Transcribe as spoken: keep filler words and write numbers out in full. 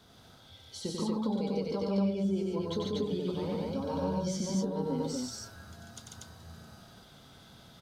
Ce canton était organisé autour de Livray dans l'arrondissement de Reims.